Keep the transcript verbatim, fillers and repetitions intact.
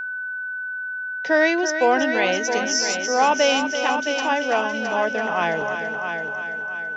Currie was born and raised in Strabane, County Tyrone, Northern Ireland.